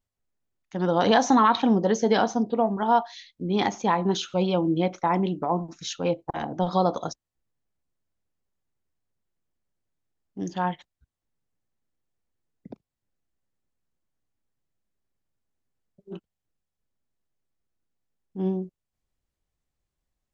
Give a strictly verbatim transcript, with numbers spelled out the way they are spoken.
كانت غ... هي اصلا عارفه المدرسه دي اصلا طول عمرها ان هي قاسيه علينا شويه وان هي بتتعامل بعنف شويه، فده غلط اصلا. مش عارفه. مم.